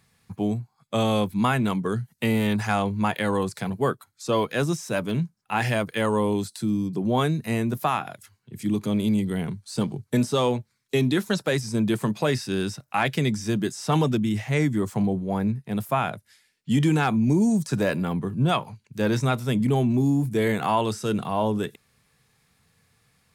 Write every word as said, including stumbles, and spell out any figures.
of my number and how my arrows kind of work. So as a seven, I have arrows to the one and the five, if you look on the Enneagram symbol. And so in different spaces, in different places, I can exhibit some of the behavior from a one and a five. You do not move to that number. No, that is not the thing. You don't move there and all of a sudden all the